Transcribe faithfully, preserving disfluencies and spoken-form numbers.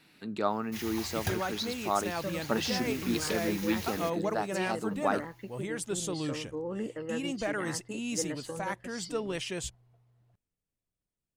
and go and enjoy yourself at a Christmas me, party, but it shouldn't be every weekend uh, because that's how the weight... Well, here's the solution. Eating better is easy with Factor's delicious